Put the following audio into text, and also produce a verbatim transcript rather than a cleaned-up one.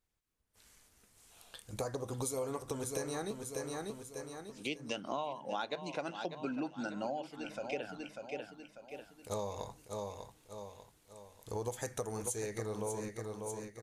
انت عجبك الجزء الاولاني اكتر من التاني يعني من التاني يعني من التاني يعني جدا اه، وعجبني كمان حب اللبنى ان هو فضل فاكرها فضل فاكرها فضل فاكرها اه اه اه اه هو ده في حته رومانسيه كده اللي هو كده اللي هو